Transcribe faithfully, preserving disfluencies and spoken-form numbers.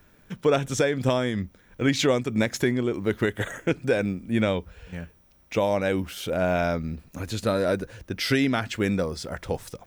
But at the same time, at least you're on to the next thing a little bit quicker than, you know, yeah. drawn out. Um, I just I, I, the three match windows are tough though.